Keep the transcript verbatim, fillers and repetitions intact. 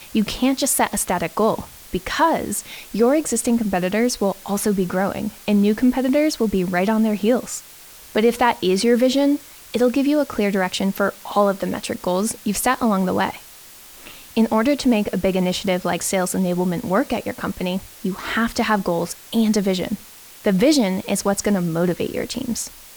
You can't just set a static goal, because your existing competitors will also be growing, and new competitors will be right on their heels. But if that is your vision, it'll give you a clear direction for all of the metric goals you've set along the way. In order to make a big initiative like sales enablement work at your company, you have to have goals and a vision. The vision is what's going to motivate your teams.